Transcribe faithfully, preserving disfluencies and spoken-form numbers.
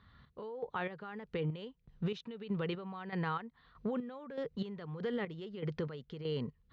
ஓ அழகான பெண்ணே, விஷ்ணுவின் வடிவமான நான் உன்னோடு இந்த முதல் அடியை எடுத்து வைக்கிறேன்.